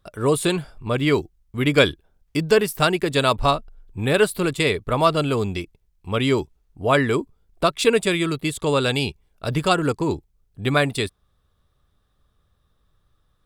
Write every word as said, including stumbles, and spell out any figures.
రోసిన్ మరియు విడిగల్ ఇద్దరి స్థానిక జనాభా నేరస్థులచే ప్రమాదంలో ఉంది మరియు వాళ్ళు తక్షణ చర్యలు తీసుకోవాలని అధికారులకు డిమాండ్ చేశారు.